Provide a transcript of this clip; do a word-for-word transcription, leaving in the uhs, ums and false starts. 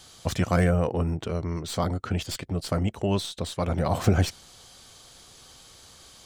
auf die Reihe und, ähm, es war angekündigt, es gibt nur zwei Mikros. Das war dann ja auch vielleicht